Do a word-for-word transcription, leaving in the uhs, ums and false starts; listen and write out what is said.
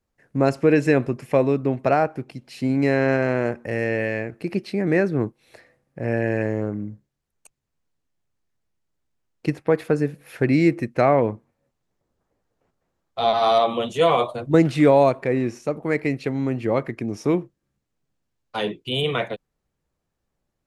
Mas, por exemplo, tu falou de um prato que tinha. eh, O que que tinha mesmo? Eh, Que tu pode fazer frito e tal. A mandioca, Mandioca, isso. Sabe como é que a gente chama mandioca aqui no sul? aipim,